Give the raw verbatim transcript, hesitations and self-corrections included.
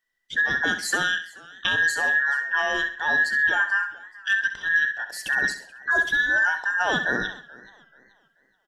Together, independent,